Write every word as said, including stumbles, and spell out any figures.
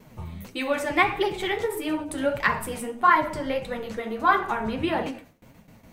Viewers on Netflix shouldn't assume to look at season five till late twenty twenty-one or maybe early